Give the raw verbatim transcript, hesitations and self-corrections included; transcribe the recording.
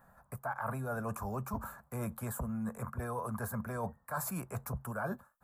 está arriba del ocho coma ocho, eh, que es un empleo, un desempleo casi estructural.